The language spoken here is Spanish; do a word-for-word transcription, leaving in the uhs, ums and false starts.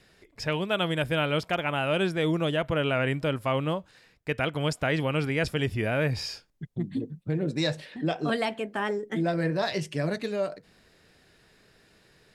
Segunda nominación al Oscar, ganadores de uno ya por El laberinto del fauno. ¿Qué tal? ¿Cómo estáis? Buenos días, felicidades. Buenos días. La, la, Hola, ¿qué tal? La verdad es que ahora que lo...